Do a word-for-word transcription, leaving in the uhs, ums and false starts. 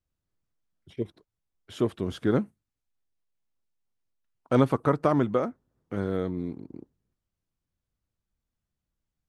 شفت شفته مش كده؟ انا فكرت اعمل بقى. أم،